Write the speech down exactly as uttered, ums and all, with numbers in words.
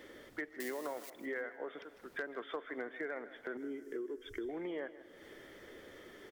pet milijonov je osemdeset procentov sofinancirano s strani Evropske unije.